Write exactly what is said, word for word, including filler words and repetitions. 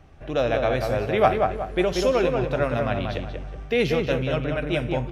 de la cabeza del rival, pero solo le mostraron la amarilla. Tello terminó el primer tiempo